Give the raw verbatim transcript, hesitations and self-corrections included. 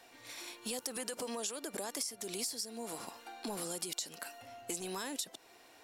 «Я тобі допоможу добратися до лісу зимового», – мовила дівчинка, знімаючи